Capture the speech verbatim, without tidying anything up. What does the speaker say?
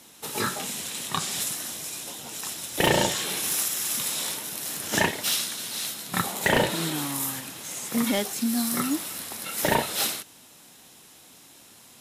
Nice. That's nice.